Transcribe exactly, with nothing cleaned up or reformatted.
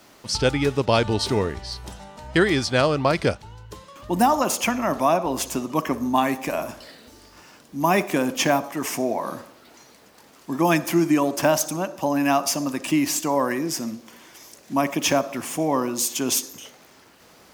Study of the Bible stories. Here he is now in Micah. Well, now let's turn our Bibles to the book of Micah. Micah chapter four. We're going through the Old Testament, pulling out some of the key stories, and Micah chapter four is just